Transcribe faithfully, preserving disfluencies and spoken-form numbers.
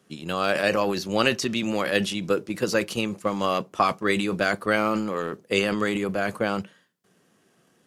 you know, I, I'd always wanted to be more edgy, but because I came from a pop radio background or A M radio background,